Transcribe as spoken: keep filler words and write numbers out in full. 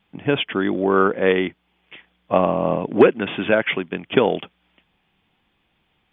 in history where a uh, witness has actually been killed